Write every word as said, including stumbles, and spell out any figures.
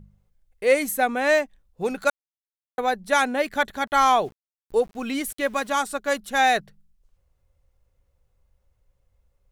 एहि समय हुनकर दरवज्जा नहि खटखटाउ। ओ पुलिसकेँ बजा सकैत छथि।